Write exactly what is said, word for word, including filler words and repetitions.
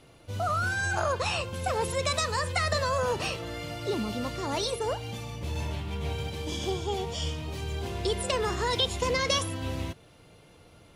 おお、さすがだマスター殿。ヨモギも可愛いぞ。いつでも砲撃可能です。